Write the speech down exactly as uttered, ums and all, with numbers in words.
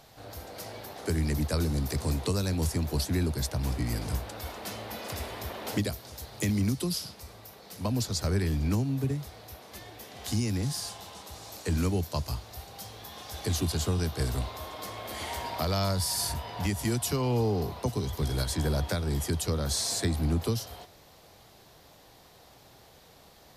pero inevitablemente con toda la emoción posible lo que estamos viviendo. Mira, en minutos vamos a saber el nombre, quién es el nuevo Papa, el sucesor de Pedro. A las dieciocho, poco después de las seis de la tarde, dieciocho horas seis minutos,